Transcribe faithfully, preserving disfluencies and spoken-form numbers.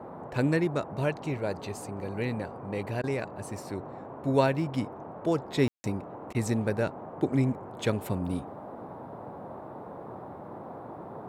ꯊꯪꯅꯔꯤꯕ ꯚꯥꯔꯠꯀꯤ ꯔꯥꯖ꯭ꯌꯁꯤꯡꯒ ꯂꯣꯏꯅꯅ ꯃꯦꯘꯥꯂꯌꯥ ꯑꯁꯤꯁꯨ ꯄꯨꯋꯥꯔꯤꯒꯤ ꯄꯣꯠ ꯆꯩꯁꯤꯡ ꯊꯤꯖꯤꯟꯕꯗ ꯄꯨꯛꯅꯤꯡ ꯆꯪꯐꯝꯅꯤ꯫